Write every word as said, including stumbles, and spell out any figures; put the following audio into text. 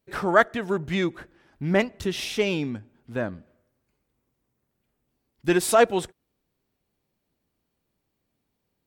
corrective rebuke meant to shame them. The disciples